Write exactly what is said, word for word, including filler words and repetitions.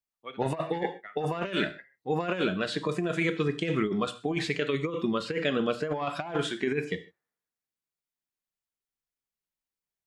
Ο, Βα, ο, ο Βαρέλα. Ο Βαρέλα. Να σηκωθεί να φύγει από το Δεκέμβριο. Μας πούλησε και το γιο του. Μας έκανε, μας έβγαλε αχάριστο και τέτοια.